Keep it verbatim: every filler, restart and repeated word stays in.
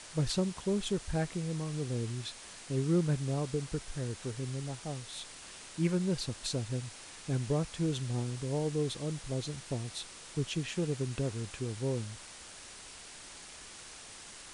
By some closer packing among the ladies, a room had now been prepared for him in the house. Even this upset him, and brought to his mind all those unpleasant thoughts which he should have endeavoured to avoid.